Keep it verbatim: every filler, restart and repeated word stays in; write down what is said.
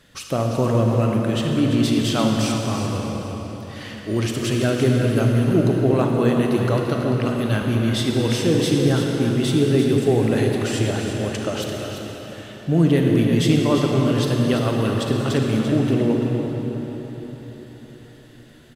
Musta on korvaamalla nykyisen B B C Sounds-palvelun. Uudistuksen jälkeen Britannian ulkopuolella voi netin kautta kuunnella enää B B C World Servicein ja B B C Radio four-lähetyksiä ja podcasteja. Muiden B B C:n valtakunnallisten ja alueellisten asemien kuuntelua